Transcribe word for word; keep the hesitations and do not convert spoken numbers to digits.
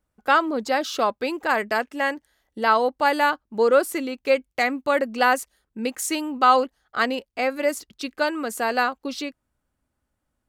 म्हाका म्हज्या शॉपिंग कार्टांतल्यान Laopala borosilicate tempered glass mixing bowl आनी एव्हरेस्ट चिकन मसाला कुशीक